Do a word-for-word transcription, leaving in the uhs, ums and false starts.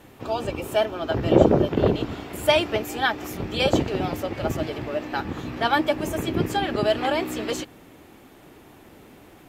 cose che servono davvero ai cittadini, sei pensionati su dieci che vivono sotto la soglia di povertà. Davanti a questa situazione il governo Renzi invece